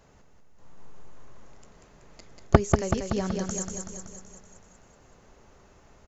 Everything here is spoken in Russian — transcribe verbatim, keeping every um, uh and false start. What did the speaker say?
поисковик яндекс